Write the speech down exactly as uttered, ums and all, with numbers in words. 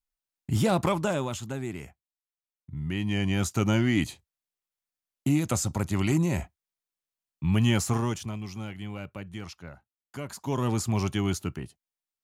Я оправдаю ваше доверие. Меня не остановить. И это сопротивление? Мне срочно нужна огневая поддержка. Как скоро вы сможете выступить?